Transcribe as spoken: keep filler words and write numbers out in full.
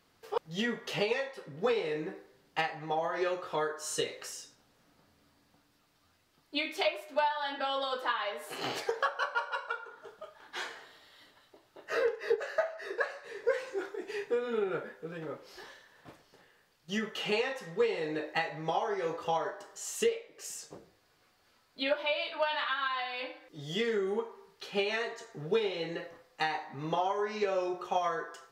You can't win at Mario Kart six. You taste well in bolo ties. No, no, no, no. I'm thinking about. You can't win at Mario Kart six. You hate when I... You can't win at Mario Kart